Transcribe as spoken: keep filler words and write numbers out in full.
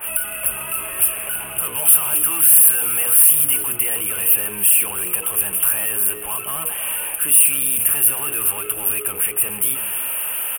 Bonsoir à tous, merci d'écouter Aligre F M sur le quatre-vingt-treize point un. Je suis très heureux de vous retrouver comme chaque samedi